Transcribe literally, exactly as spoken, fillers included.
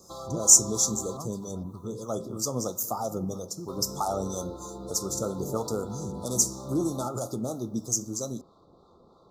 uh, submissions that came in. Like it was almost like five a minute were just piling in as we're starting to filter, and it's really not recommended because if there's any